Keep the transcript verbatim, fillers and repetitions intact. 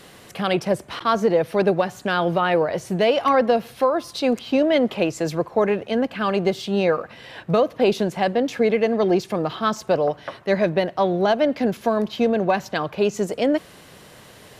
County tests positive for the West Nile virus. They are the first two human cases recorded in the county this year. Both patients have been treated and released from the hospital. There have been eleven confirmed human West Nile cases in the